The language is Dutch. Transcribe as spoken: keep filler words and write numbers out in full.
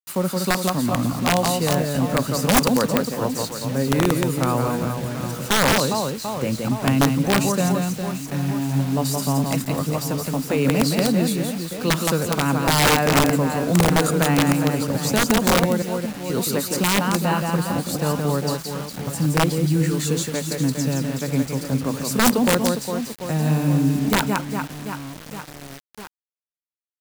voor de geslachtshormonen. Als je een progesterontekort hebt, wat bij heel veel vrouwen het geval is, denk aan pijnlijke borsten, uh, last van, echt last hebben van P M S, hè, dus klachten qua buik, of onderrugpijn, voordat je opgesteld moet worden, heel slecht slapen de dagen voordat je opgesteld wordt. Dat zijn een beetje usual suspects met uh, betrekking tot een progesterontekort. Uh, ja, ja, ja, ja.